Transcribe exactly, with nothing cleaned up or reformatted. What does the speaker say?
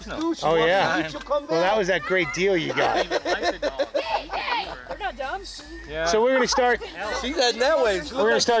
No. Oh yeah. Well, that was that great deal you got. They're not done. Yeah. So we're gonna start. She's heading that way. We're gonna start.